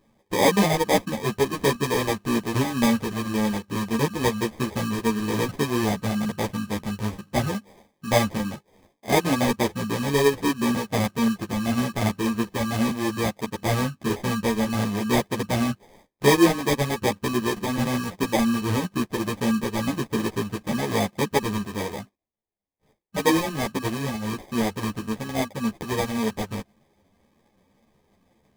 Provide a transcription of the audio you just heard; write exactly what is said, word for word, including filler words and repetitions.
بعد ما عرفنا ارتكز circle और activated है, non circle और एक्टिवेटेड है, तो लगभग सिक्स हंड्रेड का जो लेवल से वो यहाँ पे हमारे पास इंपॉर्टेंट हो सकता है डाउन साइड में। अब हमारे पास में दोनों लेवल से दोनों कहाँ पे एंटर करना है, कहाँ पे एग्जिट करना है वो भी आपको पता है, कैसे एंटर करना है वो भी आपको पता है। तो भी हमें क्या करना है, प्रैक्टिकली एग्जिट करना है, उसके बाद में जो है किस तरीके से एंटर करना है, किस तरीके से एग्जिट करना है वो आपको पता चल जाएगा। अब अगर हम यहाँ पे देखिए हमारे यहाँ पे नोटिफिकेशन में आपको नेक्स्ट के बारे में बताते हैं।